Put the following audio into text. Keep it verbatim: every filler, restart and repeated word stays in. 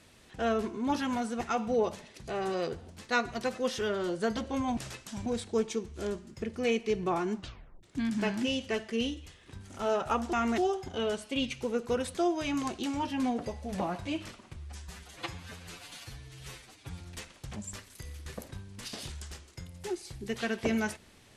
Можемо або так, також за допомогою скотчу приклеїти бант, угу. такий, такий, або стрічку використовуємо і можемо упакувати. Ось декоративна.